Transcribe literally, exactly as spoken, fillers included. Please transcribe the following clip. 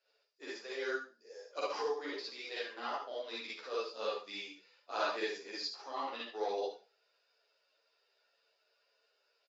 is there appropriate to be there not only because of the uh, his his prominent role